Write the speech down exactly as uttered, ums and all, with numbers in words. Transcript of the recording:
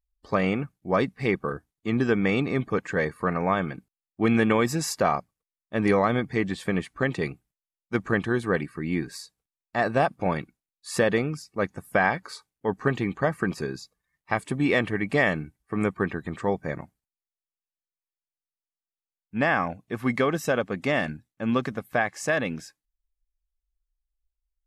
plain, white paper into the main input tray for an alignment. When the noises stop and the alignment page is finished printing, the printer is ready for use. At that point, settings like the fax or printing preferences have to be entered again from the printer control panel. Now, if we go to Setup again and look at the fax settings,